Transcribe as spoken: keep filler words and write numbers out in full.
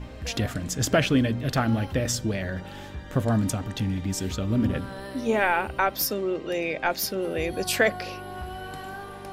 difference, especially in a, a time like this where performance opportunities are so limited. Yeah, absolutely. Absolutely. The trick